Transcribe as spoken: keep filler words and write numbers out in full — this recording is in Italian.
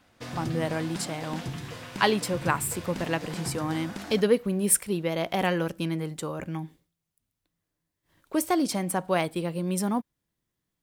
quando ero al liceo, al liceo classico per la precisione, e dove quindi scrivere era all'ordine del giorno. Questa licenza poetica che mi sono